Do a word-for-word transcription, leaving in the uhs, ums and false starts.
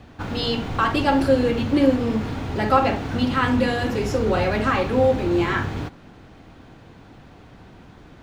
มีปาร์ตี้กลางคืนนิดนึงแล้วก็แบบมีทางเดินสวยๆไว้ถ่ายรูปอย่างเงี้ย